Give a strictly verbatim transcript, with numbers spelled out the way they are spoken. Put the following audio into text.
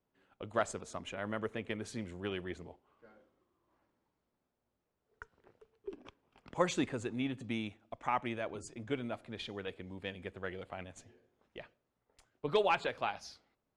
aggressive assumption. I remember thinking this seems really reasonable. Got it. Partially because it needed to be a property that was in good enough condition where they could move in and get the regular financing. Yeah. But go watch that class.